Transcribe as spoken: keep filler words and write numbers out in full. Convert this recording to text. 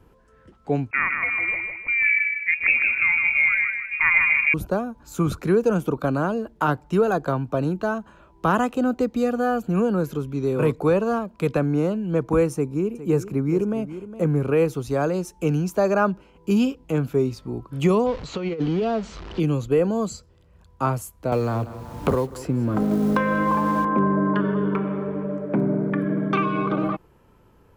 Comp gusta, suscríbete a nuestro canal, activa la campanita para que no te pierdas ninguno de nuestros videos. Recuerda que también me puedes seguir, seguir y escribirme, escribirme en mis redes sociales, en Instagram y en Facebook. Yo soy Elías y nos vemos hasta la próxima.